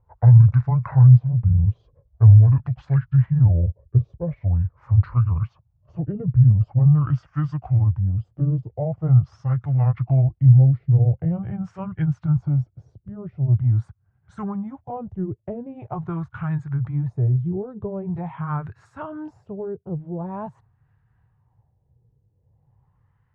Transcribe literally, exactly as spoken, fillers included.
on the different kinds of abuse and what it looks like to heal, especially from triggers. So in abuse, when there is physical abuse, there is often psychological, emotional, and in some instances, spiritual abuse. So when you've gone through any of those kinds of abuses, you're going to have some sort of last